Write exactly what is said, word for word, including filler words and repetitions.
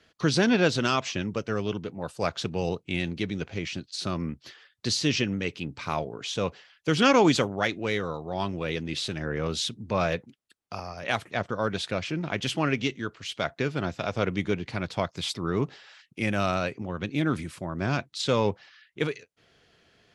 presented as an option, but they're a little bit more flexible in giving the patient some decision-making power. So there's not always a right way or a wrong way in these scenarios, but uh, after, after our discussion, I just wanted to get your perspective, and I, th- I thought it'd be good to kind of talk this through in a more of an interview format. So if